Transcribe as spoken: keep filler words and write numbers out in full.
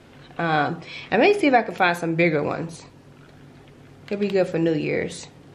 Um, I may see if I can find some bigger ones. It'll be good for New Year's.